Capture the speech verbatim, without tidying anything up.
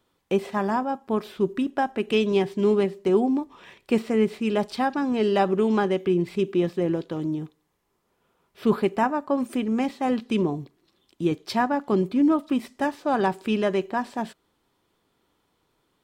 exhalaba por su pipa pequeñas nubes de humo que se deshilachaban en la bruma de principios del otoño. Sujetaba con firmeza el timón y echaba continuos vistazos a la fila de casas